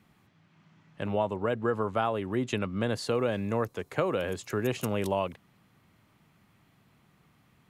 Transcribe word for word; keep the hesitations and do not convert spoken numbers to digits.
And while the Red River Valley region of Minnesota and North Dakota has traditionally logged